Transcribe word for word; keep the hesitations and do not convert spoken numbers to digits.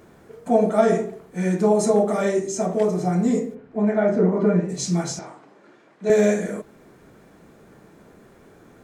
今回同窓会サポートさんにお願いすることにしました。で